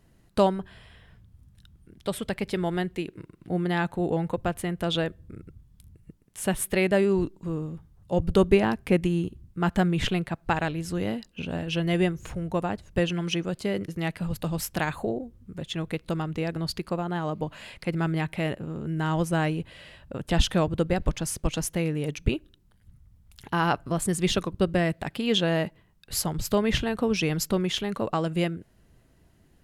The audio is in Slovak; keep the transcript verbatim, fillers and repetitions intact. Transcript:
tom, to sú také tie momenty u mňa ako u onkopacienta, že sa striedajú obdobia, kedy ma tá myšlienka paralizuje, že, že neviem fungovať v bežnom živote z nejakého z toho strachu, väčšinou keď to mám diagnostikované, alebo keď mám nejaké naozaj ťažké obdobia počas, počas tej liečby. A vlastne zvyšok obdobia je taký, že som s tou myšlienkou, žijem s tou myšlienkou, ale viem